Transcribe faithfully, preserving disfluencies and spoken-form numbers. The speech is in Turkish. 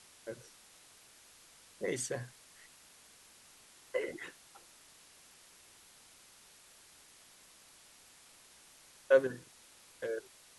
Evet. Neyse. Tabii. Evet.